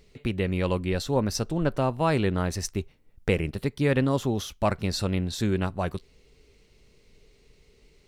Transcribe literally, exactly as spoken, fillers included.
Epidemiologia Suomessa tunnetaan vaillinaisesti. Perintötekijöiden osuus Parkinsonin syynä vaikuttaa